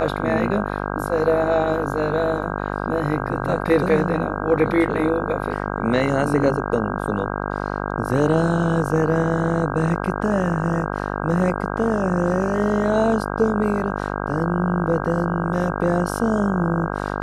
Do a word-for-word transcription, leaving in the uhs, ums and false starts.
Last में आएगा जरा जरा महकता, फिर कह देना, वो रिपीट नहीं होगा। फिर मैं यहाँ से गा सकता हूँ, सुनो। जरा जरा बहकता है महकता है आज तो मेरा तन बदन, मैं प्यासा हूँ